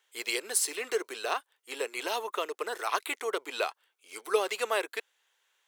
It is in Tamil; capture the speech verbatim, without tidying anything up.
இது என்ன சிலிண்டர் பில்லா இல்ல நிலாவுக்கு அனுப்புன ராக்கெட்டோட பில்லா? இவ்ளோ அதிகமா இருக்கு.